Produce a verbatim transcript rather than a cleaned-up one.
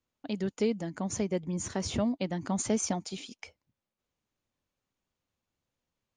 Est doté d'un conseil d'administration et d'un conseil scientifique.